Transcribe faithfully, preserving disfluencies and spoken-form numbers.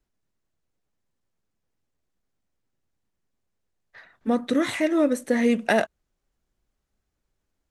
مطروح حلوة بس هيبقى